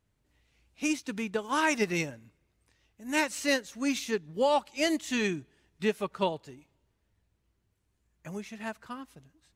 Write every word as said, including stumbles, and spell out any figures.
He's to be delighted in. In that sense, we should walk into difficulty, and we should have confidence.